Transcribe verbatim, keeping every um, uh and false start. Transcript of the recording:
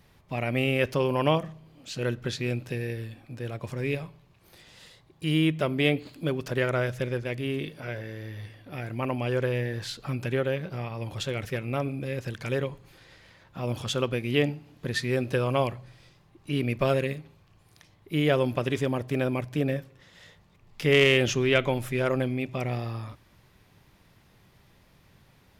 Para mí es todo un honor ser el presidente de la cofradía y también me gustaría agradecer desde aquí eh, a hermanos mayores anteriores, a don José García Hernández, el Calero, a don José López Guillén, presidente de honor y mi padre, y a don Patricio Martínez Martínez, que en su día confiaron en mí para